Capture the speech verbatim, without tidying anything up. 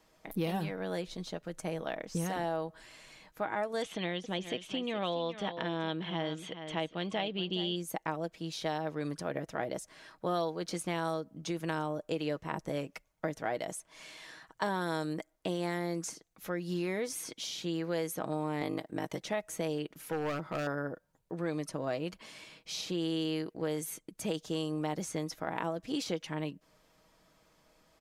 yeah. in your relationship with Taylor. Yeah. So for our listeners, my sixteen-year-old um, has type one diabetes, alopecia, rheumatoid arthritis, well, which is now juvenile idiopathic arthritis. Um, and for years, she was on methotrexate for her rheumatoid. She was taking medicines for alopecia, trying to